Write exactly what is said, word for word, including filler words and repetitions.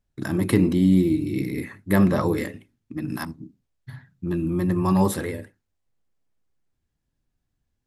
الأماكن دي جامدة أوي يعني، من من من المناظر يعني.